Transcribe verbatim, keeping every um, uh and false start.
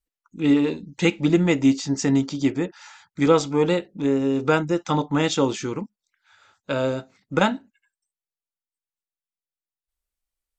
e, pek bilinmediği için seninki gibi biraz böyle e, ben de tanıtmaya çalışıyorum. E, ben